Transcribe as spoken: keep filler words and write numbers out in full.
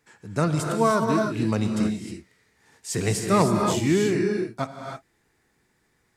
dans l'histoire de l'humanité. C'est l'instant où Dieu a